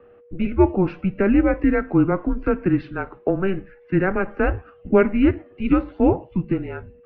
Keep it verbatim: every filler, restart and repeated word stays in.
Bilboko ospitale baterako ebakuntza tresnak omen zeramatzan guardiek tiroz jo zutenean.